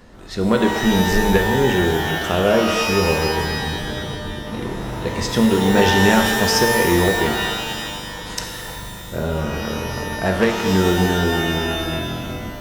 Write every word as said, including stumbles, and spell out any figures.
C'est moi, depuis une dizaine d'années, je, je travaille sur euh, la question de l'imaginaire français et européen. Euh, avec une, une